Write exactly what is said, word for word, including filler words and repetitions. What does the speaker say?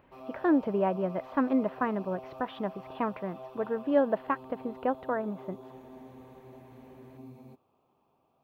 He clung to the idea that some indefinable expression of his countenance would reveal the fact of his guilt or innocence.